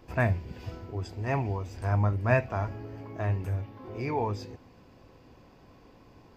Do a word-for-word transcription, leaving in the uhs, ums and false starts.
friend whose name was Ramal Mehta, and uh, he was